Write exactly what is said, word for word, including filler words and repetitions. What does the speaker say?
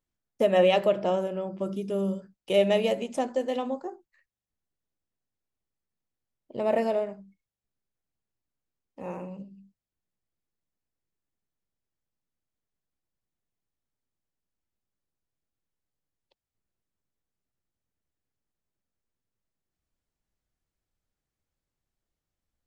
Se me había cortado de nuevo un poquito. ¿Qué me habías dicho antes de la moca? La más regalona. Ah,